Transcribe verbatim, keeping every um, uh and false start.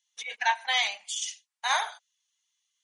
De ir pra frente? Hã?